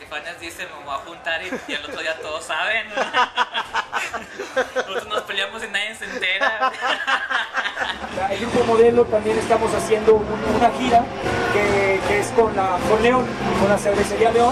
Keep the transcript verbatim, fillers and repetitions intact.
Fañas dice, me voy a juntar y, y al otro día todos saben. Nosotros nos peleamos y nadie se entera. El Grupo Modelo también estamos haciendo una gira que, que es con, la, con León, con la cervecería León.